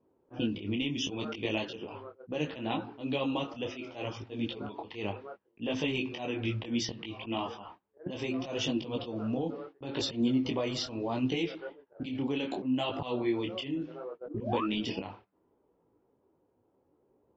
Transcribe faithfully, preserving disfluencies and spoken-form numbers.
Deemine misoomatti galaa jirra. Bara kana hanga ammaatti lafa hektaara afurtamii torba qoteera. Lafa hektaara digdamii saddeet naafa. Lafa hektaara shantama ta'u immoo bakka sanyiin itti baay'isamu waan ta'eef giddugala qonnaa paawwee wajjin dubbannee jirra.